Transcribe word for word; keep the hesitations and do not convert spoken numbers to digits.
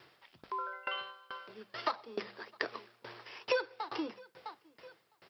You fucking psycho. You fucking